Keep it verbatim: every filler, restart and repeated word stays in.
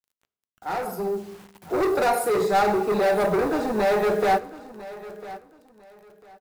azul, o tracejado que leva a Branca de Neve até a